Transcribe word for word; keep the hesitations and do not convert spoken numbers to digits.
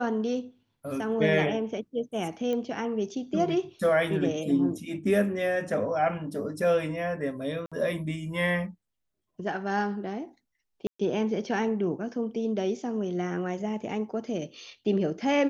tuần đi. Xong rồi là Ok, em sẽ chia sẻ thêm cho anh về chi tiết cho, ý. cho Thì anh lịch để trình chi tiết nhé, chỗ ăn, chỗ chơi nhé, để mấy hôm nữa anh đi nhé. Dạ vâng, đấy. Thì, thì em sẽ cho anh đủ các thông tin đấy. Xong rồi là ngoài ra thì anh có thể tìm hiểu thêm